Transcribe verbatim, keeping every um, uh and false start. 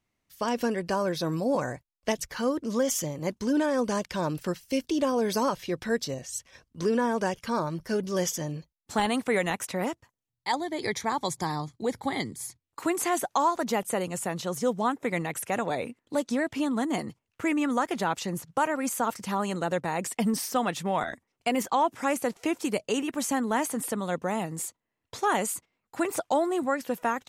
five hundred dollars or more, that's code LISTEN at Blue Nile dot com for fifty dollars off your purchase. Blue Nile dot com, code LISTEN. Planning for your next trip? Elevate your travel style with Quince. Quince has all the jet-setting essentials you'll want for your next getaway, like European linen, premium luggage options, buttery soft Italian leather bags, and so much more. And is all priced at fifty to eighty percent less than similar brands. Plus, Quince only works with factories